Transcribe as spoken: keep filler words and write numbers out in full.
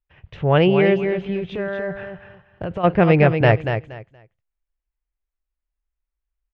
twenty years in the future? That's all coming up next.